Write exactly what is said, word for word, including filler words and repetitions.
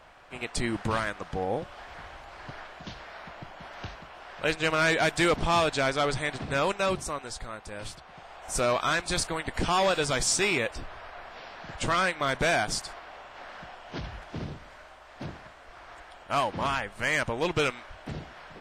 Giving it to Brian the Bull. Ladies and gentlemen, I, I do apologize. I was handed no notes on this contest, so I'm just going to call it as I see it, trying my best. Oh my, Vamp, a little bit of